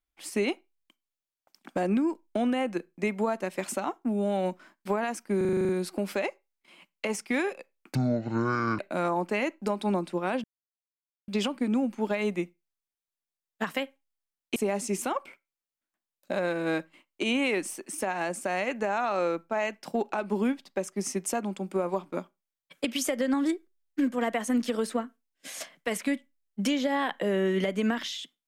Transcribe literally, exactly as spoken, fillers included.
c'est, bah nous, on aide des boîtes à faire ça, ou on, voilà ce, que, ce qu'on fait. Est-ce que tu aurais euh, en tête, dans ton entourage, des gens que nous, on pourrait aider? Parfait. Et c'est assez simple. Euh, et ça, ça aide à euh, pas être trop abrupt, parce que c'est de ça dont on peut avoir peur. Et puis ça donne envie pour la personne qui reçoit. Parce que déjà, euh, la démarche